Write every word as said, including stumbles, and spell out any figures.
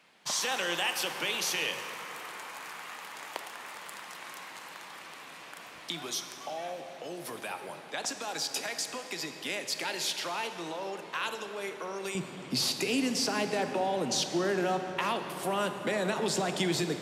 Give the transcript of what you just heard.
Center, that's a base hit. He was all over that one. That's about as textbook as it gets. Got his stride and load out of the way early. He stayed inside that ball and squared it up out front. Man, that was like he was in the